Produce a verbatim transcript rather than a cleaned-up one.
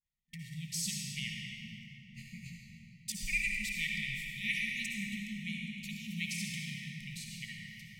Don't look so weird. To put it in perspective, I have less than three kilograms to do a post